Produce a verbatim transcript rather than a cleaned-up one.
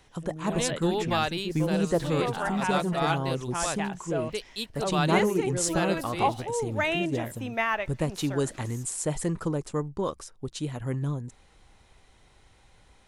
of the Abbess Gertrude, we read that her enthusiasm for knowledge was so great that she not only inspired others with the same enthusiasm, but that she was an incessant collector of books, which she had her nuns.